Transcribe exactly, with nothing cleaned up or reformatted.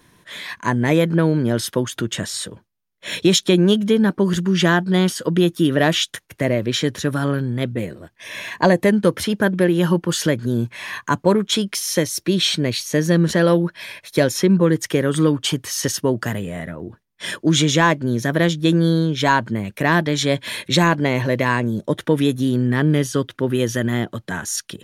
A najednou měl spoustu času. Ještě nikdy na pohřbu žádné z obětí vražd, které vyšetřoval, nebyl. Ale tento případ byl jeho poslední a poručík se spíš než se zemřelou chtěl symbolicky rozloučit se svou kariérou. Už žádní zavraždění, žádné krádeže, žádné hledání odpovědí na nezodpovězené otázky.